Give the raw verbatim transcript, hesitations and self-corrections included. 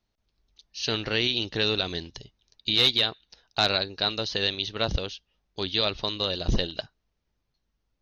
Sonreí incrédulamente, y ella, arrancándose de mis brazos, huyó al fondo de la celda.